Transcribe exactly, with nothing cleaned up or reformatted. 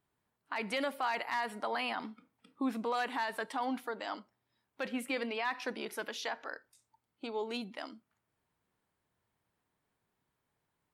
identified as the lamb whose blood has atoned for them, but he's given the attributes of a shepherd. He will lead them.